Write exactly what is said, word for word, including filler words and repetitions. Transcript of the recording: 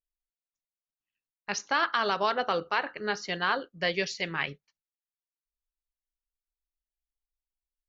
Està a la vora del Parc Nacional de Yosemite.